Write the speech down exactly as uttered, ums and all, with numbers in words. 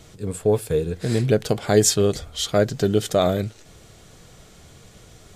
im Vorfeld. Wenn dem Laptop heiß wird, schreitet der Lüfter ein.